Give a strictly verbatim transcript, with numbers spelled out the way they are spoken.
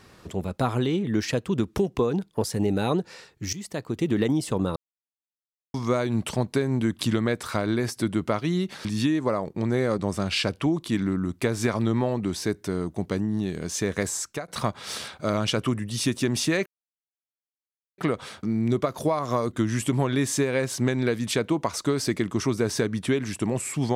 dont on va parler, le château de Pomponne, en Seine-et-Marne, juste à côté de Lagny-sur-Marne. À une trentaine de kilomètres à l'est de Paris. Lié, voilà, on est dans un château qui est le, le casernement de cette euh, compagnie C R S quatre, euh, un château du dix-septième siècle. Ne pas croire que justement les C R S mènent la vie de château parce que c'est quelque chose d'assez habituel, justement souvent